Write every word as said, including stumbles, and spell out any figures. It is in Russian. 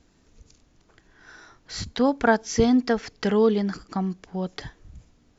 сто процентов троллинг компот